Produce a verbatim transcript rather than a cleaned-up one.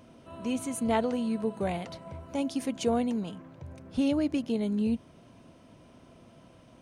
This is Natalie Ubel Grant. Thank you for joining me. Here we begin a new